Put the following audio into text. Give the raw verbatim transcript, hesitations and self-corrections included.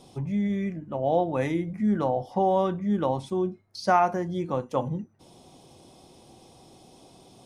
芋螺为芋螺科芋螺属下的一个种。